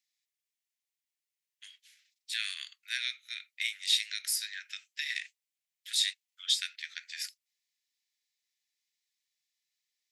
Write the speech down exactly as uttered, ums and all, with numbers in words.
じゃあ、大学院に進学するにあたって、都心に移動したっていう感じですか？